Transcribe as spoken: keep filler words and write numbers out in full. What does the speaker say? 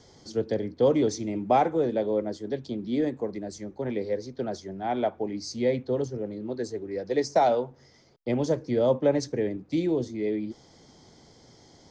nuestro territorio. Sin embargo, desde la Gobernación del Quindío, en coordinación con el Ejército Nacional, la Policía y todos los organismos de seguridad del Estado, hemos activado planes preventivos y de vigilancia